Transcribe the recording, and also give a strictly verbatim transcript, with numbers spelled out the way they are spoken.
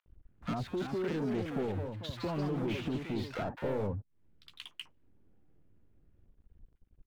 Na so so rain dey fall, sun no go show face at all.